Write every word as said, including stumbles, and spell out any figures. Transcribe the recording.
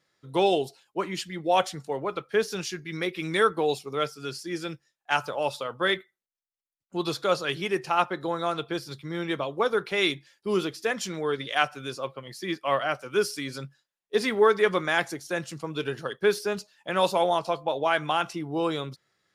goals, what you should be watching for, what the Pistons should be making their goals for the rest of this season after All-Star break. We'll discuss a heated topic going on in the Pistons community about whether Cade, who is extension worthy after this upcoming season or after this season, is he worthy of a max extension from the Detroit Pistons? And also I want to talk about why Monty Williams